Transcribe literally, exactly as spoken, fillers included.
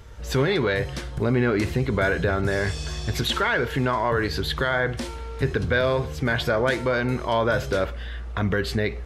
So anyway, let me know what you think about it down there. And subscribe if you're not already subscribed. Hit the bell, smash that like button, all that stuff. I'm Bird Snake.